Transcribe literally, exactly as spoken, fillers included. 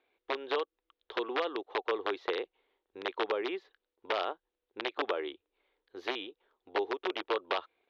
পুঞ্জত থলুৱা লোকসকল হৈছে নিকোবাৰিজ বা নিকোবাৰী, যি বহুতো দ্বীপত বাস